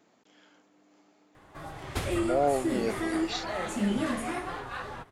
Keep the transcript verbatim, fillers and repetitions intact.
Молния.